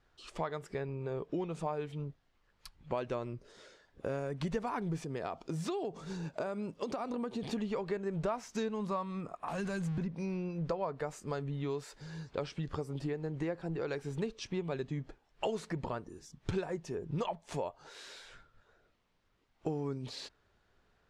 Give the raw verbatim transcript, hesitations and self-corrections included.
Ich fahre ganz gerne ohne Verhalfen, weil dann äh, geht der Wagen ein bisschen mehr ab. So, ähm, unter anderem möchte ich natürlich auch gerne dem Dustin, unserem allseits beliebten Dauergast in meinen Videos, das Spiel präsentieren, denn der kann die Early Access nicht spielen, weil der Typ ausgebrannt ist, pleite, ein Opfer. Und